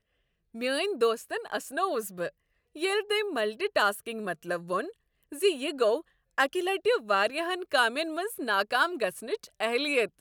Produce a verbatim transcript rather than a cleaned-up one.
میٲنۍ دوستن اسنووُس بہٕ ییٚلہ تٔمۍ ملٹی ٹاسکنگ مطلب ووٚن ز یہ گوٚو اکہ لٹہ واریاہن کامین منٛز ناکام گژھنٕچ اہلیت۔